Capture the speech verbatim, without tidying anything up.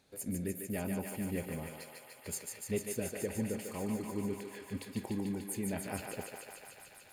in den letzten Jahren noch viel mehr gemacht. Das Netzwerk der hundert Frauen gegründet und die Kolumne zehn nach acht